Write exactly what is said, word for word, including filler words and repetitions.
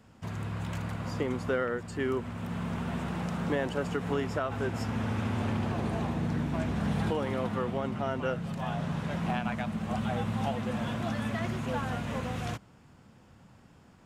Seems there are two Manchester police outfits pulling over one Honda. And I got the, I called in.